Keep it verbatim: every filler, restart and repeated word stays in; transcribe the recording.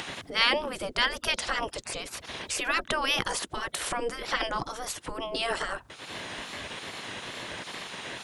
Then, with a delicate handkerchief, she rubbed away a spot from the handle of a spoon near her.